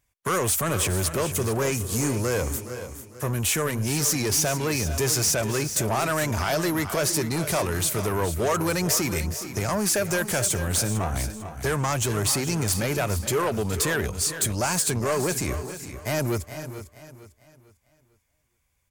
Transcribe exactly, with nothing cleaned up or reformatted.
Burroughs Furniture is built for the way you live. From ensuring easy assembly and disassembly to honoring highly requested new colors for their award-winning seating, they always have their customers in mind. Their modular seating is made out of durable materials to last and grow with you. And with